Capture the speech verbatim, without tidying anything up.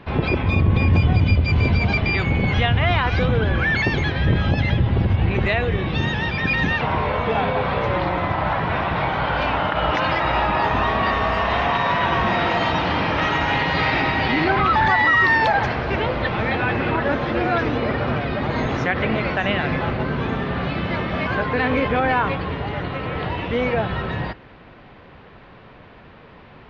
Setting kita nih nak. Setting kita ya. Tiga.